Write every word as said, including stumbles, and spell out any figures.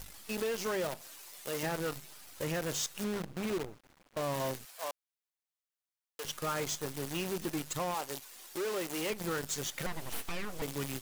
Team Israel. They had a they had a skewed view of, of Jesus Christ, and they needed to be taught. And really, the ignorance is kind of astounding when you